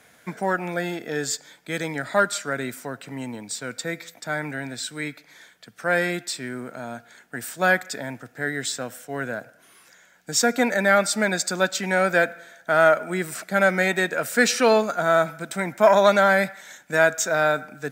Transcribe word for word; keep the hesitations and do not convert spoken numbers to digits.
Importantly is getting your hearts ready for communion. So take time during this week to pray, to uh, reflect, and prepare yourself for that. The second announcement is to let you know that uh, we've kind of made it official uh, between Paul and I that uh, the